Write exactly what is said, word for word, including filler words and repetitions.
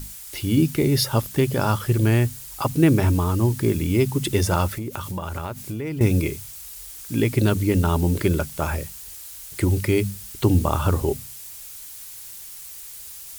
ठीक है, इस हफ्ते के आखिर में अपने मेहमानों के लिए कुछ इजाफी अखबारात ले लेंगे, लेकिन अब ये नामुमकिन लगता है क्योंकि तुम बाहर हो।